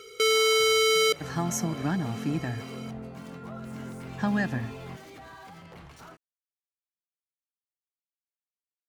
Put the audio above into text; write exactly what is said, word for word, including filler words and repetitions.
of household runoff either. However,